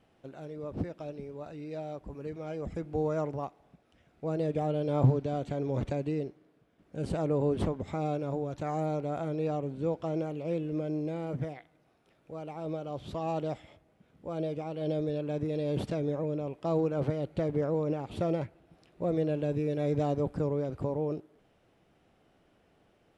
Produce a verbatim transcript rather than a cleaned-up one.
أن يوفقني وإياكم لما يحب ويرضى، وأن يجعلنا هداة مهتدين. نسأله سبحانه وتعالى أن يرزقنا العلم النافع والعمل الصالح، وأن يجعلنا من الذين يستمعون القول فيتبعون أحسنه، ومن الذين إذا ذكروا يذكرون.